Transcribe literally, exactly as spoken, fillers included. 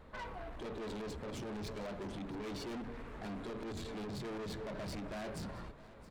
totes les persones que la constitueixen, en totes les seves capacitats